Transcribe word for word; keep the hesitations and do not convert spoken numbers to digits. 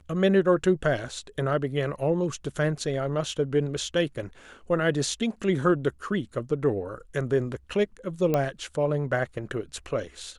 A minute or two passed, and I began almost to fancy I must have been mistaken, when I distinctly heard the creak of the door, and then the click of the latch falling back into its place.